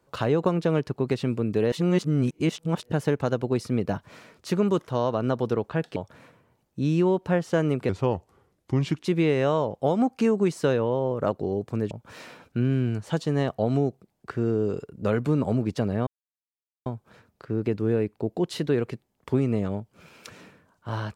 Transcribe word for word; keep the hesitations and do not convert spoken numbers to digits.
가요광장을 듣고 계신 분들의 심리 샷을 받아보고 있습니다. 지금부터 만나보도록 할게요. 이오팔사님께서 분식집이에요. 어묵 끼우고 있어요. 라고 보내줘. 음, 사진에 어묵, 그 넓은 어묵 있잖아요. 그게 놓여있고 꼬치도 이렇게 보이네요. 아,